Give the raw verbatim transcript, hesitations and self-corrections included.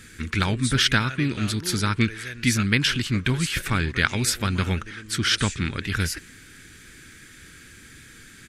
Glauben bestärken, um sozusagen diesen menschlichen Durchfall der Auswanderung zu stoppen und ihre